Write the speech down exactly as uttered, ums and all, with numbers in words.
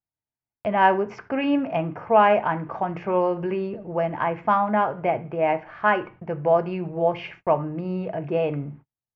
And I would scream and cry uncontrollably when I found out that they've hid the body wash from me again.